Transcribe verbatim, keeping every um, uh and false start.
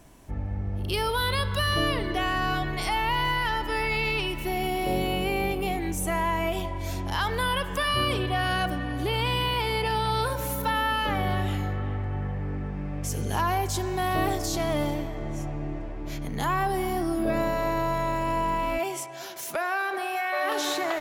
You wanna burn down everything inside. I'm not afraid of a little fire. So light your matches and I will rise from the ashes.